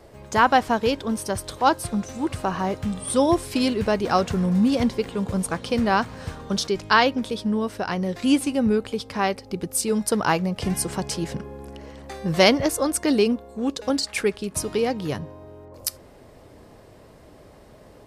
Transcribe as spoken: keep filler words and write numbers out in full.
Dabei verrät uns das Trotz- und Wutverhalten so viel über die Autonomieentwicklung unserer Kinder und steht eigentlich nur für eine riesige Möglichkeit, die Beziehung zum eigenen Kind zu vertiefen. Wenn es uns gelingt, gut und tricky zu reagieren.